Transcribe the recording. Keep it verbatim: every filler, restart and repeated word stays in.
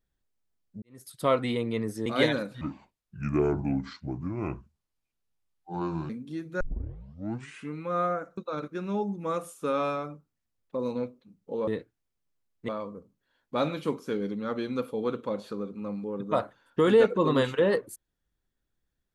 Deniz tutardı yengenizi. Aynen. Giderdi hoşuma değil mi? Aynen. Gider hoşuma dargın olmazsa falan o e, abi. Ben de çok severim ya. Benim de favori parçalarımdan bu arada. Bak, şöyle yapalım Emre.